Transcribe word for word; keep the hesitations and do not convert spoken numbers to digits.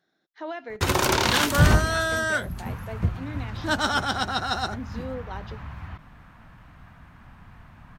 However, this has been verified by the International Institute on Zoological